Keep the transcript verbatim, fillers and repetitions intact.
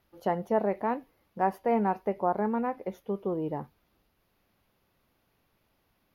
Txantxerrekan gazteen arteko harremanak estutu dira.